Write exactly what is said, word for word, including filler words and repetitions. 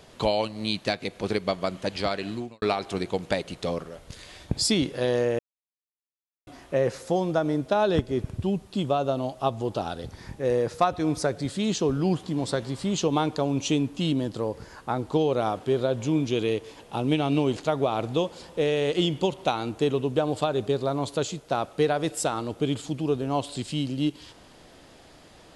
cognita che potrebbe avvantaggiare l'uno o l'altro dei competitor? Sì, eh... è fondamentale che tutti vadano a votare, eh, fate un sacrificio, l'ultimo sacrificio, manca un centimetro ancora per raggiungere almeno a noi il traguardo, eh, è importante, lo dobbiamo fare per la nostra città, per Avezzano, per il futuro dei nostri figli.